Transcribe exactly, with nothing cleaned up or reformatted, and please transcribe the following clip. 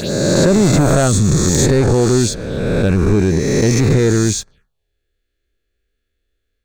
stakeholders that included educators,